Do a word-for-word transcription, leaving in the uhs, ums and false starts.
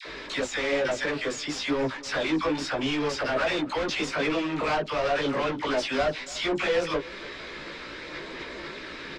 que hacer, hacer ejercicio, salir con mis amigos, agarrar el coche y salir un rato a dar el rol por la ciudad, siempre es lo